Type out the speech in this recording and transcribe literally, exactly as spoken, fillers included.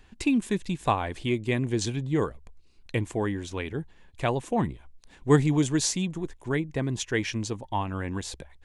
eighteen fifty-five, he again visited Europe, and four years later, California, where he was received with great demonstrations of honor and respect.